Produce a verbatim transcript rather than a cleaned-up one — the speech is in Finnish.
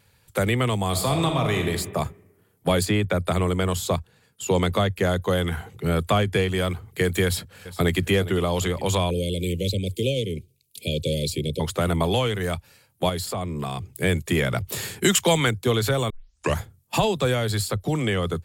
Tämä nimenomaan Sanna Marinista vai siitä, että hän oli menossa Suomen kaikkien aikojen taiteilijan, kenties ainakin tietyillä osa- osa-alueilla, niin Vesa-Matti Loirin hautajaisiin, että onko tämä enemmän Loiria vai Sannaa, en tiedä. Yksi kommentti oli sellainen, hautajaisissa kunnioitet